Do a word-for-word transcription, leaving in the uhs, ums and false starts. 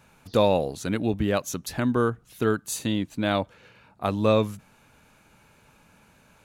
Dolls, and it will be out September thirteenth. Now, I love